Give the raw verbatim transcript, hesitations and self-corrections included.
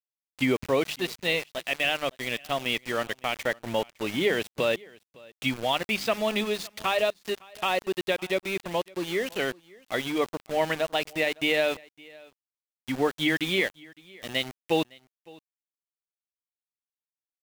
do you approach this thing? Like, I mean, I don't know if you're going to tell me if you're under contract for multiple years, but do you want to be someone who is tied up to tied with the W W E for multiple years, or are you a performer that likes the idea of you work year to year, and then both